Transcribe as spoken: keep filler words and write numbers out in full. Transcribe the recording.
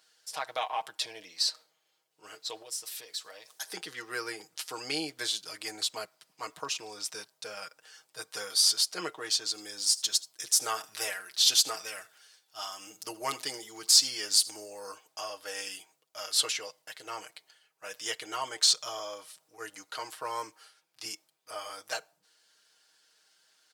let's talk about opportunities. Right. So what's the fix, right? I think if you really, for me, this is, again, this my my personal is that uh, that the systemic racism is just, it's not there. It's just not there. Um, the one thing that you would see is more of a, a socioeconomic, right? The economics of where you come from, the uh, that